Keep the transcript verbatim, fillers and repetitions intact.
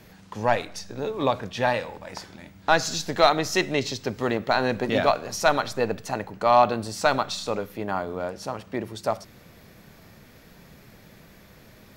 great. It looked like a jail, basically. Oh, it's just a, I mean, Sydney's just a brilliant place. But yeah. You've got so much there, the botanical gardens, there's so much sort of, you know, uh, so much beautiful stuff.